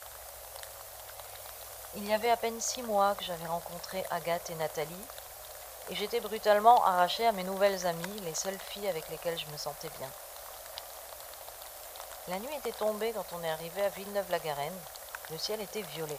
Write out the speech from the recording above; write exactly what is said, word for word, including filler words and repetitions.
Il y avait à peine six mois que j'avais rencontré Agathe et Nathalie, et j'étais brutalement arrachée à mes nouvelles amies, les seules filles avec lesquelles je me sentais bien. La nuit était tombée quand on est arrivé à Villeneuve-la-Garenne, le ciel était violet.